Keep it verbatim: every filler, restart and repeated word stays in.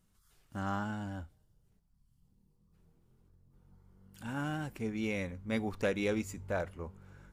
Ah, ah, qué bien. Me gustaría visitarlo.